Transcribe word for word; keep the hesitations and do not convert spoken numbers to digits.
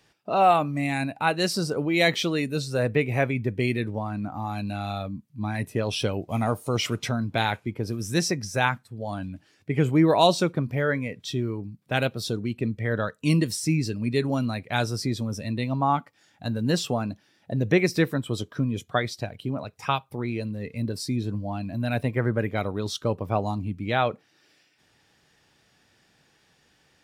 Oh man, uh, this is we actually this is a big, heavy debated one on uh, my I T L show on our first return back, because it was this exact one. Because we were also comparing it to that episode. We compared our end of season. We did one like as the season was ending, a mock, and then this one. And the biggest difference was Acuna's price tag. He went like top three in the end of season one. And then I think everybody got a real scope of how long he'd be out.